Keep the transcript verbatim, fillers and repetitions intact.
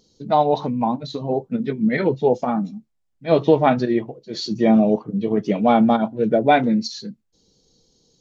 当我很忙的时候，我可能就没有做饭了，没有做饭这一会儿这时间了，我可能就会点外卖或者在外面吃。